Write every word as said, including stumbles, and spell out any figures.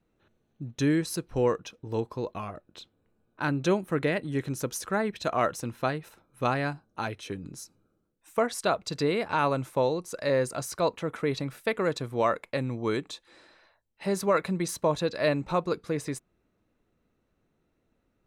Do support local art. And don't forget you can subscribe to Arts in Fife via iTunes. First up today, Alan Faulds is a sculptor creating figurative work in wood. His work can be spotted in public places